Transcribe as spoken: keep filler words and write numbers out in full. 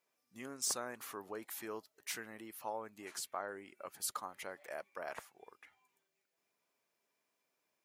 Newland signed for Wakefield Trinity following the expiry of his contract at Bradford.